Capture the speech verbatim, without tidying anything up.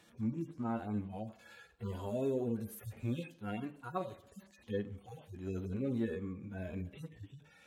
nicht mal ein Wort der Reue oder des Verknirschseins, aber ich festgestellt im Laufe dieser Sendung hier im, äh, im